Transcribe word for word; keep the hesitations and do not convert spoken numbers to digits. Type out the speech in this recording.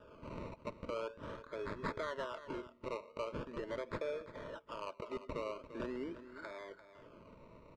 získává i pro generace a pohyb není